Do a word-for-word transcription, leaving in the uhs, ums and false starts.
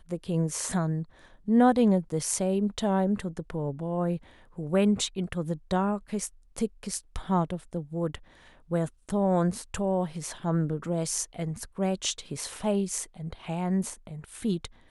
the king's son, nodding at the same time to the poor boy, who went into the darkest, thickest part of the wood, where thorns tore his humble dress and scratched his face and hands and feet,